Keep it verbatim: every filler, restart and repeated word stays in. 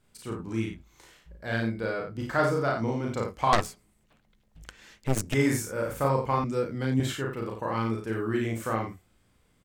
sort of bleed. And uh, because of that moment of pause, his gaze uh, fell upon the manuscript of the Quran that they were reading from.